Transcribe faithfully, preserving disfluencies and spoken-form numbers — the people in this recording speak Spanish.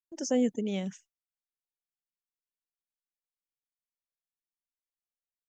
¿Cuántos años tenías?